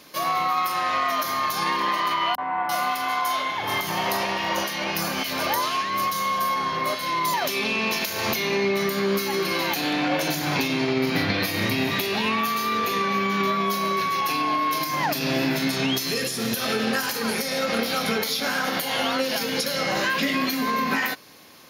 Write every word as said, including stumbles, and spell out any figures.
It's another night in hell, another child born in the tub. Can you imagine?